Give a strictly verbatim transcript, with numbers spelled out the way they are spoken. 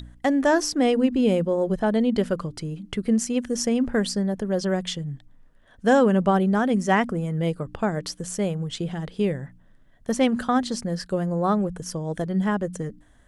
And thus may we be able, without any difficulty, to conceive the same person at the resurrection, though in a body not exactly in make or parts the same which he had here, the same consciousness going along with the soul that inhabits it,